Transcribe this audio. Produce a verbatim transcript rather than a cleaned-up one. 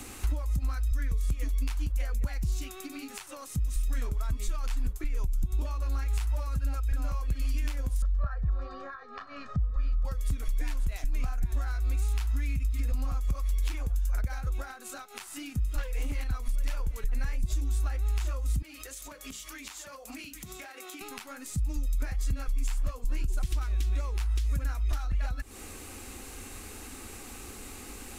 Pork for my grills, you can keep that whack shit, give me the sauce, it was real. I'm charging the bill, ballin' like Spalding up in Albany Hills. Supply you any how you need from weed work to the fields. A lot of pride mixed with greed to get a motherfucker killed. I got a ride as I proceed to play the hand I was dealt with. And I ain't choose life, it chose me, that's what these streets showed me. Gotta keep it running smooth, patching up these slow leaks. I pop the dope when I poly, I let